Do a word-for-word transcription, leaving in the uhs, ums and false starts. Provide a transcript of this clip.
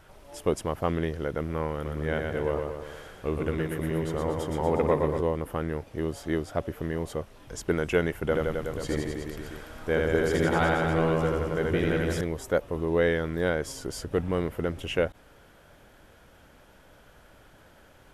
Spoke to my family, let them know, and, and yeah, they were over the moon for me also. Also my older brother as well, Nathaniel, he was he was happy for me also. It's been a journey for them. See, they've, they've seen the highs and lows, and they've been every single step of the way, and yeah, it's, it's a good moment for them to share.